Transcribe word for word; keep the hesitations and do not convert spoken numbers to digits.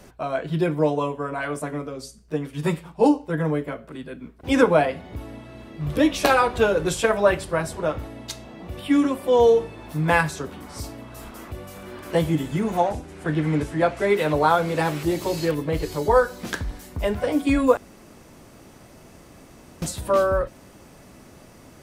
Uh, he did roll over, and I was like one of those things where you think, oh, they're gonna wake up, but he didn't. Either way, big shout out to the Chevrolet Express. What a beautiful masterpiece. Thank you to U-Haul for giving me the free upgrade and allowing me to have a vehicle to be able to make it to work. And thank you for